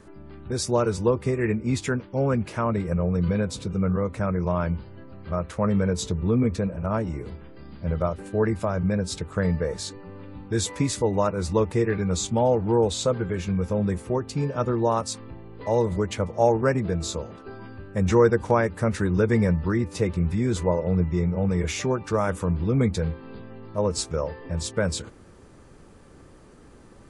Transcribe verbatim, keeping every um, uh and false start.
This lot is located in eastern Owen County and only minutes to the Monroe County line, about twenty minutes to Bloomington and I U, and about forty-five minutes to Crane Base. This peaceful lot is located in a small rural subdivision with only fourteen other lots, all of which have already been sold. Enjoy the quiet country living and breathtaking views while only being only a short drive from Bloomington, Ellettsville, and Spencer.